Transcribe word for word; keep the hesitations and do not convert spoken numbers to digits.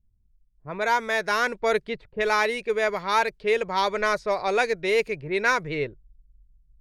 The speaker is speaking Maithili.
हमरा मैदान पर किछु खेलाड़ीक व्यवहार खेल भावनासँ अलग देखि घृणा भेल।